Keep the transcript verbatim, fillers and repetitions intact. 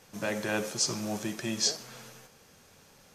Baghdad for some more V Ps.